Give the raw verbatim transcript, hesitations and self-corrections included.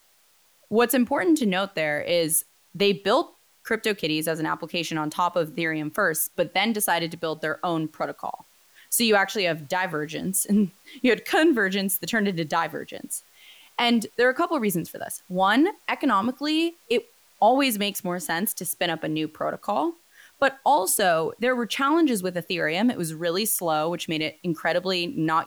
What's important to note there is they built CryptoKitties as an application on top of Ethereum first, but then decided to build their own protocol. So you actually have divergence, and you had convergence that turned into divergence. And there are a couple of reasons for this. One, economically, it always makes more sense to spin up a new protocol. But also, there were challenges with Ethereum. It was really slow, which made it incredibly not